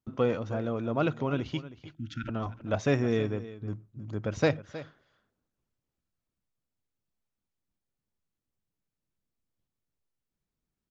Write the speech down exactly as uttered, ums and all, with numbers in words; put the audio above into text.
puede- o sea, lo, lo malo es que vos no elegís escuchar o no, lo haces de, de, de, de per se.